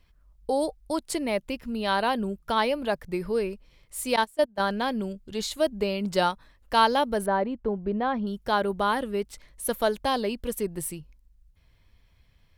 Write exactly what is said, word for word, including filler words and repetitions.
ਉਹ ਉੱਚ ਨੈਤਿਕ ਮਿਆਰਾਂ ਨੂੰ ਕਾਇਮ ਰੱਖਦੇ ਹੋਏ, ਸਿਆਸਤਦਾਨਾਂ ਨੂੰ ਰਿਸ਼ਵਤ ਦੇਣ ਜਾਂ ਕਾਲਾ ਬਜ਼ਾਰੀ ਤੋਂ ਬਿਨਾਂ ਹੀ ਕਾਰੋਬਾਰ ਵਿੱਚ ਸਫ਼ਲਤਾ ਲਈ ਪ੍ਰਸਿੱਧ ਸੀ।